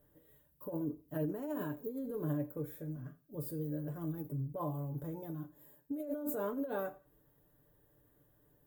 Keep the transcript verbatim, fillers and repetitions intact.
kom, är med i de här kurserna och så vidare. Det handlar inte bara om pengarna. Medan andra